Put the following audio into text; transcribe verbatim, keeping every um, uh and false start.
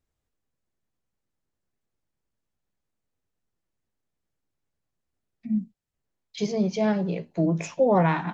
嗯，其实你这样也不错啦。